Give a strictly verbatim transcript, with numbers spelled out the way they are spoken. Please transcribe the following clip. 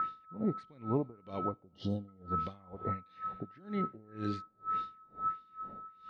Let me explain a little bit about what the journey is about. And the journey is